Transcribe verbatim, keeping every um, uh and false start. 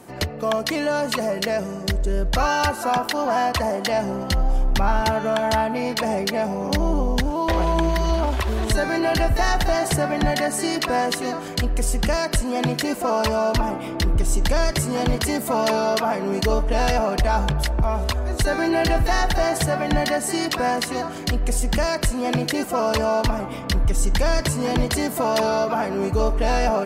Kan kí ló ṣẹlẹ̀ o, ṣe bá sọ fún ẹ tẹ́lẹ̀ o, máa rọra níbẹ̀ yẹn o. Seven of the fair, seven of the sea person. In case you got anything for your mind, in case you got anything for your mind, we go clear your doubts. Uh. Seven of the fair, seven of the sea person. In case you got anything for your mind, in case you got anything for your mind, we go clear your